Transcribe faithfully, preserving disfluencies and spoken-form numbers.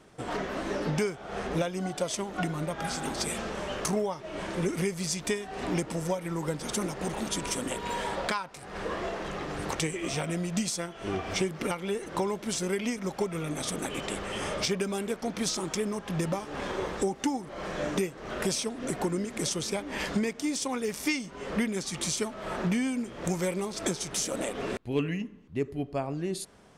Deux, la limitation du mandat présidentiel. Trois, le, révisiter les pouvoirs de l'organisation de la Cour constitutionnelle. Quatre, écoutez, j'en ai mis dix, hein. J'ai parlé qu'on puisse relire le code de la nationalité. J'ai demandé qu'on puisse centrer notre débat autour des questions économiques et sociales, mais qui sont les filles d'une institution, d'une gouvernance institutionnelle. Pour lui, des pourparlers